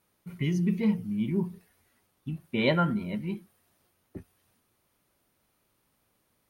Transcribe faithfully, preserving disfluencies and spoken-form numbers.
Frisbee vermelho em pé na neve.